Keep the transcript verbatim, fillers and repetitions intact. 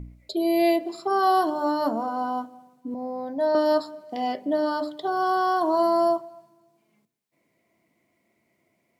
Tibcha monach et nachta.